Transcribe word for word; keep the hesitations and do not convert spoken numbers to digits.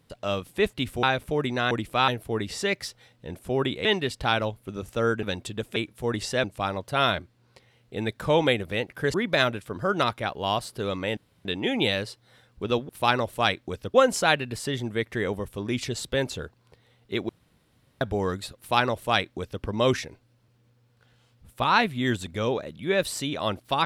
of fifty-five, forty-nine, forty-five, forty-six, and forty-eight. Defend his title for the third event to defeat forty-seven final time. In the co-main event, Chris rebounded from her knockout loss to Amanda Nunes with a final fight with a one-sided decision victory over Felicia Spencer. It was Cyborg's final fight with the promotion. Five years ago at U F C on Fox